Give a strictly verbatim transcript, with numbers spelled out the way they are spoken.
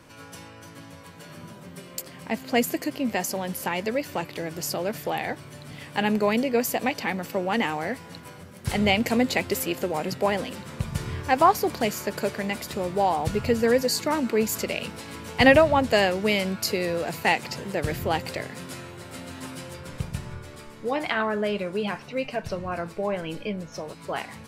I've placed the cooking vessel inside the reflector of the solar flare, and I'm going to go set my timer for one hour, and then come and check to see if the water's boiling. I've also placed the cooker next to a wall because there is a strong breeze today, and I don't want the wind to affect the reflector. One hour later, we have three cups of water boiling in the solar flare.